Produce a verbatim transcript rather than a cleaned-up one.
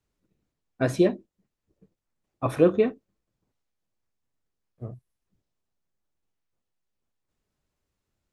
آسيا؟ أفريقيا؟ آه.